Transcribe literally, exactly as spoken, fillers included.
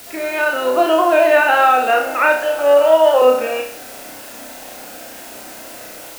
كي الغلو يا لمعة بروقي